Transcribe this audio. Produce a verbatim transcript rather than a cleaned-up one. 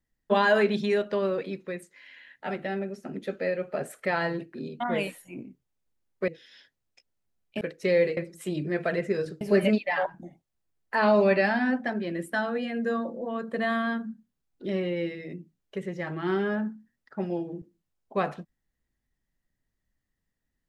actuado, dirigido todo y pues a mí también me gusta mucho Pedro Pascal y Ay, pues sí. súper chévere. Sí, me ha parecido súper. Es un Pues mira, elenco. ahora también he estado viendo otra eh, que se llama como Cuatro